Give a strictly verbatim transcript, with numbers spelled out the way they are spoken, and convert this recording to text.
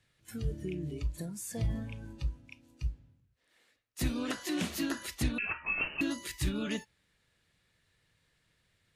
Tout de l'étincelle. Tout le tout tout tout tout tout le